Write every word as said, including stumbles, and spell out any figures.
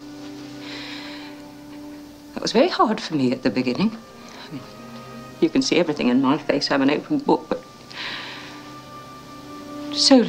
That was very hard for me at the beginning. I mean, you can see everything in my face. I'm an open book, but so